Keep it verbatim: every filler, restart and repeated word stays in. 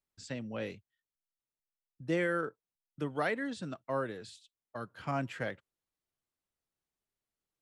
the same way. They're the writers and the artists are contract